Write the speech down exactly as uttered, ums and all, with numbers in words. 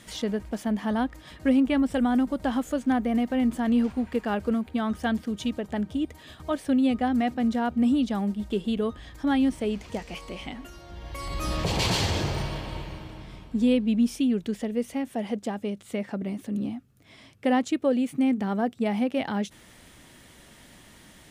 शिद्दत पसंद हलाक, रोहिंग्या मुसलमानों को तहफ़्फ़ुज़ न देने पर इंसानी हुकूक के कारकुनों की ऑंग सान सूची पर तनकीद, और सुनिएगा मैं पंजाब नहीं जाऊंगी के हीरो हुमायूं सईद क्या कहते हैं। ये बीबीसी उर्दू सर्विस है। फरहत जावेद से खबरें सुनिए। कराची पुलिस ने दावा किया है कि आज